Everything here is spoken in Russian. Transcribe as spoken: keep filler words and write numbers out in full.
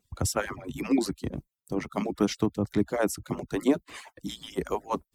касаемо и музыки. Тоже кому-то что-то откликается, кому-то нет. И вот